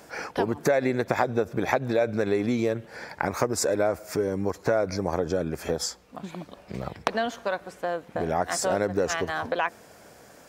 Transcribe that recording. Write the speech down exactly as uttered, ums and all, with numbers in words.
وبالتالي نتحدث بالحد الأدنى ليليا عن خمسة آلاف مرتاد لمهرجان الفحيص. ما شاء الله. نعم. بدنا نشكرك أستاذ. بالعكس أنا بدي أشكرك. بالعكس.